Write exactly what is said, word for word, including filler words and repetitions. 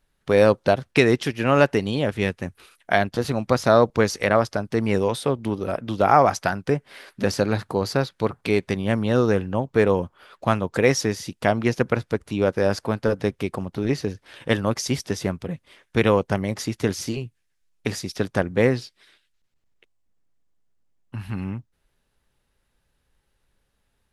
puede adoptar, que de hecho yo no la tenía, fíjate. Antes en un pasado pues era bastante miedoso, duda- dudaba bastante de hacer las cosas porque tenía miedo del no, pero cuando creces y cambias de perspectiva te das cuenta de que, como tú dices, el no existe siempre, pero también existe el sí, existe el tal vez. Ujú,